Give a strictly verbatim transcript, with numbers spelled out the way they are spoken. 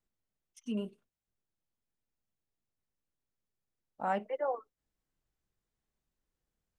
Sí. Ay, pero